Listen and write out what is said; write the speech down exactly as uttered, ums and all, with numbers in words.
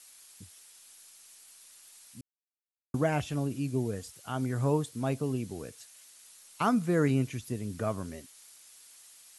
Rationally Egoist. I'm your host, Michael Leibowitz. I'm very interested in government.